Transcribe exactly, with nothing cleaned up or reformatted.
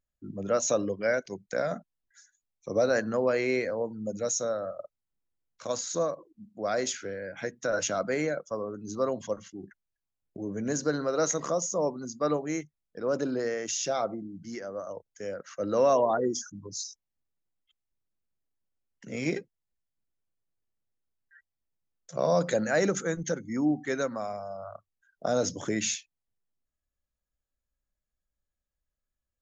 المدرسة اللغات وبتاع. فبدأ إن هو إيه، هو من مدرسة خاصة وعايش في حتة شعبية، فبالنسبة لهم فرفور. وبالنسبة للمدرسة الخاصة هو بالنسبة لهم إيه، الواد اللي الشعبي البيئة بقى وبتاع، فاللي هو هو عايش في النص. إيه. اه كان قايله في انترفيو كده مع انس بخيش.